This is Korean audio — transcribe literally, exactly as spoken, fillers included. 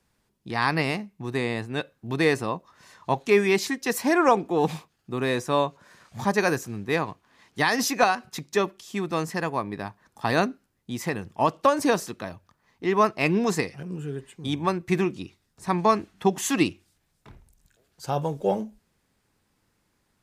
얀의 무대에서, 무대에서 어깨 위에 실제 새를 얹고 노래해서 화제가 됐었는데요. 얀 씨가 직접 키우던 새라고 합니다. 과연 이 새는 어떤 새였을까요? 일 번 앵무새, 앵무새겠지 뭐. 이 번 비둘기, 삼 번 독수리, 사 번 꿩.